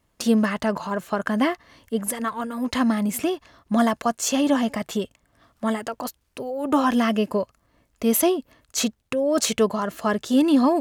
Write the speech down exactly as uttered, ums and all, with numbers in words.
टिमबाट घर फर्कँदा एकजना अनौठा मानिसले मलाई पछ्याइरहेका थिए। मलाई त कस्तो डर लागेको। त्यसै छिटो छिटो घर फर्किएँ नि हौ।